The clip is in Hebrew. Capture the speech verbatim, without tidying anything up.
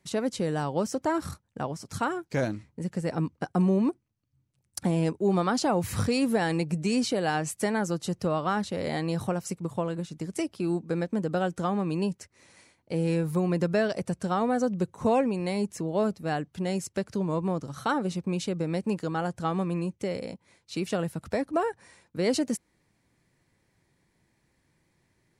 אני חושבת שלהרוס אותך, להרוס אותך, כן. זה כזה עמום. הוא ממש ההופכי והנגדי של הסצנה הזאת שתוארה, שאני יכול להפסיק בכל רגע שתרצי, כי הוא באמת מדבר על טראומה מינית. והוא מדבר את הטראומה הזאת בכל מיני צורות ועל פני ספקטרום מאוד מאוד רחב, ויש את מי שבאמת נגרמה לה טראומה מינית שאי אפשר לפקפק בה, ויש את